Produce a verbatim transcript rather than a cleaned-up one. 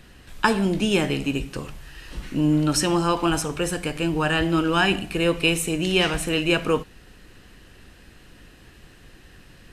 Hay un día del director. Nos hemos dado con la sorpresa que acá en Huaral no lo hay y creo que ese día va a ser el día propio.